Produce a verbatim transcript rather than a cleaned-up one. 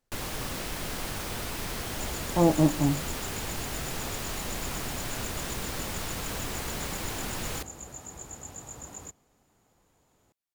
어어어.